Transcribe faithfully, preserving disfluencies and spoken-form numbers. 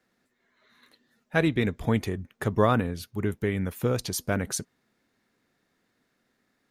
Had he been appointed, Cabranes would have been the first Hispanic Supreme Court judge.